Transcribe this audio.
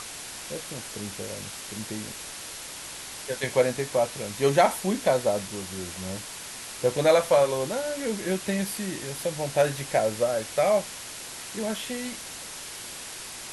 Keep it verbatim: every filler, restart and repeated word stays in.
Deve ter uns trinta anos, trinta e um. Eu tenho quarenta e quatro anos. E eu já fui casado duas vezes, né? Então quando ela falou, não, eu, eu tenho esse, essa vontade de casar e tal, eu achei